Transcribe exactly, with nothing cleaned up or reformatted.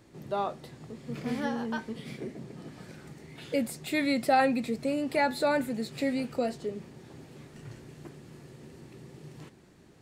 Dot. It's trivia time. Get your thinking caps on for this trivia question.